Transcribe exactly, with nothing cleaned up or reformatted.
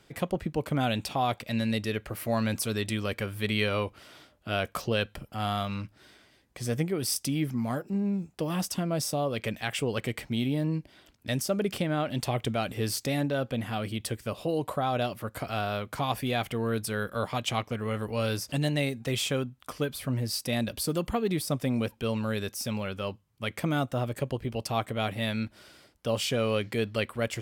A couple people come out and talk, and then they did a performance, or they do like a video uh, clip. Um, because I think it was Steve Martin the last time I saw, like an actual, like a comedian, and somebody came out and talked about his stand-up and how he took the whole crowd out for uh, coffee afterwards, or, or hot chocolate or whatever it was. And then they, they showed clips from his stand-up. So they'll probably do something with Bill Murray that's similar. They'll like come out, they'll have a couple people talk about him. They'll show a good like retro